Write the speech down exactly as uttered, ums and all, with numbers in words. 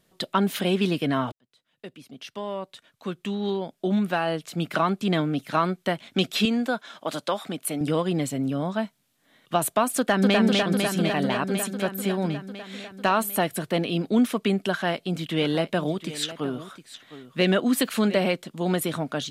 an Freiwilligenarbeit. Etwas mit Sport, Kultur, Umwelt, Migrantinnen und Migranten, mit Kindern oder doch mit Seniorinnen und Senioren? Was passt zu diesem Menschen und zu seiner Lebenssituation? Das zeigt sich dann im unverbindlichen, individuellen Beratungsgespräch. Wenn man herausgefunden hat, wo man sich engagiert,